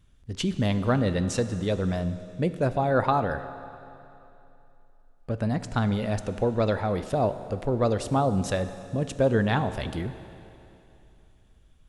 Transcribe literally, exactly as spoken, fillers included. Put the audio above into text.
The chief man grunted and said to the other men, "Make the fire hotter." But the next time he asked the poor brother how he felt, the poor brother smiled and said, "Much better now, thank you."